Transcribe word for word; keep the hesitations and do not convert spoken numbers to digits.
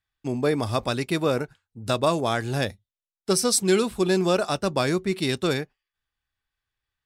मुंबई महापालिकेवर दबाव वाढलाय. तसंच निळू फुलेंवर आता बायोपिक येतोय.